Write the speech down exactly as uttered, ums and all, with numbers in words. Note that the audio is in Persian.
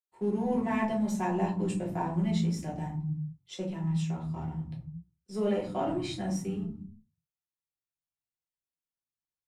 کرور مرد مسلح گوش به فرمونش ایستادن. شکمش را خاراند. زلیخا رو میشناسی؟